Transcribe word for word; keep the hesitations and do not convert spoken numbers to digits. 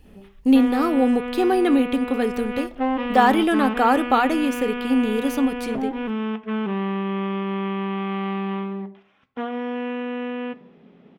నిన్న ఓ ముఖ్యమైన మీటింగ్కు వెళ్తుంటే దారిలో నా కారు పాడయ్యేసరికి నీరసం వచ్చింది.